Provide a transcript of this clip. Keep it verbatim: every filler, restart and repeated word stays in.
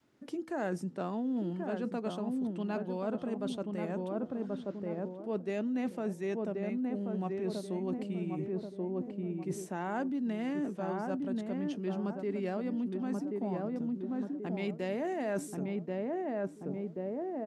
aqui em casa, então não vai adiantar então, gastar uma fortuna agora para ir baixar teto, agora para ir baixar teto, podendo, né, fazer podendo, também né, com fazer uma pessoa também, que uma pessoa que, que sabe, né, que vai sabe, usar praticamente né, o mesmo material e é muito mais material, em conta. É muito mais em conta. A minha ideia é essa. A minha ideia é essa. A minha ideia é